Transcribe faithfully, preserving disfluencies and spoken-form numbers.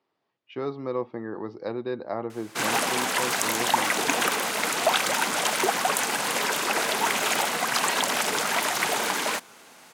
Joe's Middle Finger was edited out of his monthly Transformers monthly.